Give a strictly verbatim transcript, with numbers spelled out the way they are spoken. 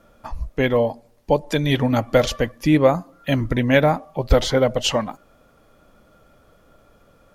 però pot tenir una perspectiva en primera o tercera persona.